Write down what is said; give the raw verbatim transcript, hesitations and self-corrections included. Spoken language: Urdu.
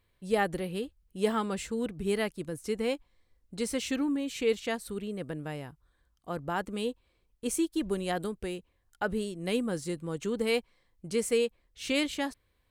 یاد رہے یہاں مشہور بھیرا کی مسجد ہے جسے شروع میں شیر شاہ سوری نے بنوایا اور بعد میں اسی کی بنیادوں پہ ابھی نئی مسجد موجود ہے جسے شیر شاہ